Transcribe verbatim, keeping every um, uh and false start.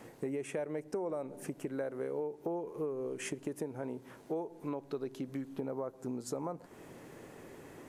yeşermekte olan fikirler ve o, o şirketin hani o noktadaki büyüklüğüne baktığımız zaman